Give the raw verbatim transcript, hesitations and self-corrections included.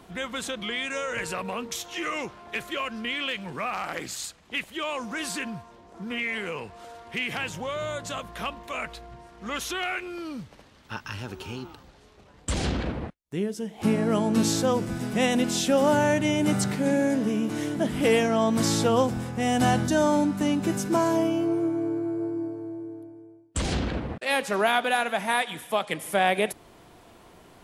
Magnificent leader is amongst you. If you're kneeling, rise. If you're risen, kneel. He has words of comfort. Listen! I, I have a cape. There's a hair on the soap, and it's short and it's curly. A hair on the soap, and I don't think it's mine. That's a rabbit out of a hat, you fucking faggot.